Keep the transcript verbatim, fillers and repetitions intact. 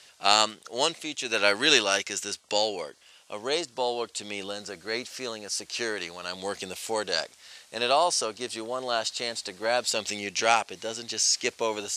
Um, one feature that I really like is this bulwark. A raised bulwark to me lends a great feeling of security when I'm working the foredeck. And it also gives you one last chance to grab something you drop. It doesn't just skip over the